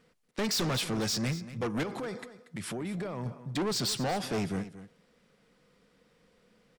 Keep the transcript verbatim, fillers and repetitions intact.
Thanks so much for listening, but real quick, before you go, do us a small favor.